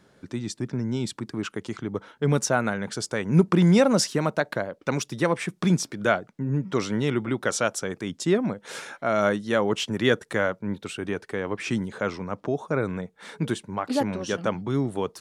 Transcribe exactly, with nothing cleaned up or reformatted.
ты действительно не испытываешь каких-либо эмоциональных состояний. Ну, примерно схема такая. Потому что я вообще, в принципе, да, тоже не люблю касаться этой темы. Я очень редко, не то что редко, я вообще не хожу на похороны. Ну, то есть максимум я, я там был вот